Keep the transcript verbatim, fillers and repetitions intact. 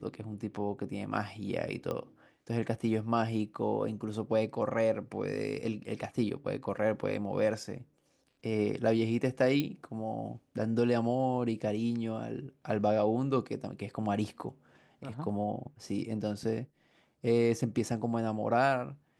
que es un tipo que tiene magia y todo. Entonces el castillo es mágico, incluso puede correr, puede, el, el castillo puede correr, puede moverse. Eh, la viejita está ahí como dándole amor y cariño al, al vagabundo que, tam- que es como arisco. Es Ajá. como, sí, entonces eh, se empiezan como a enamorar